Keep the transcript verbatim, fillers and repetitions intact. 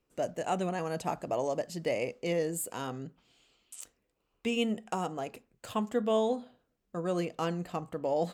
but the other one I want to talk about a little bit today is um, being um, like comfortable or really uncomfortable